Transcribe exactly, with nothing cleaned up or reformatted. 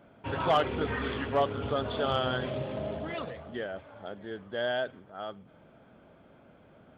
The Clark Sisters, You Brought the Sunshine. Really? Yeah, I did that. I